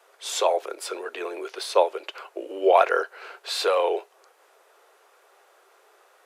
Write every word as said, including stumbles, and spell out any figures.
solvents, and we're dealing with the solvent water. So